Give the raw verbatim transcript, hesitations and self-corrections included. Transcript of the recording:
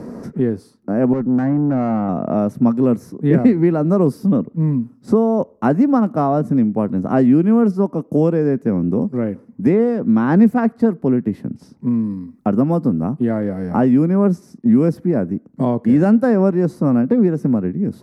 yes about nine smugglers వీళ్ళందరూ వస్తున్నారు. So అది మనకు కావాల్సిన ఇంపార్టెన్స్. ఆ యూనివర్స్ ఒక కోర్ ఏదైతే ఉందో దే మ్యానుఫ్యాక్చర్ పొలిటీషియన్స్. అర్థమవుతుందా? ఆ యూనివర్స్ యూఎస్పీ అది. ఇదంతా ఎవరు చేస్తున్నారంటే వీరసింహారెడ్డి చేస్తున్నారు.